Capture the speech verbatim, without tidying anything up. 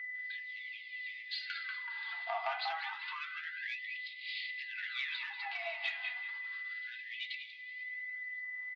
I'm starting with five hundred. Use this to gauge.